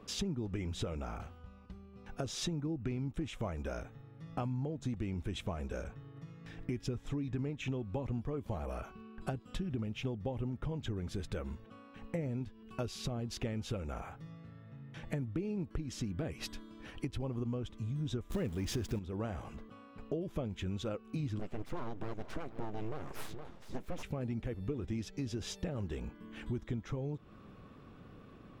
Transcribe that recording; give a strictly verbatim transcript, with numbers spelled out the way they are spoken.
single beam sonar, a single beam fish finder, a multi-beam fish finder. It's a three-dimensional bottom profiler, a two-dimensional bottom contouring system, and a side scan sonar. And being P C based, it's one of the most user-friendly systems around. All functions are easily controlled by the trackball and mouse. The fish finding capabilities is astounding, with controls